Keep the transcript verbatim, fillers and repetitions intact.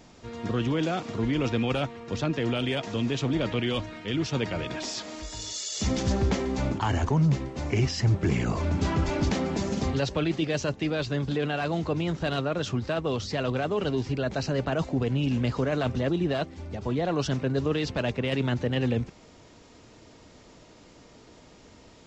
Royuela, Rubielos de Mora o Santa Eulalia, donde es obligatorio el uso de cadenas. Aragón es empleo. Las políticas activas de empleo en Aragón comienzan a dar resultados. Se ha logrado reducir la tasa de paro juvenil, mejorar la empleabilidad y apoyar a los emprendedores para crear y mantener el empleo.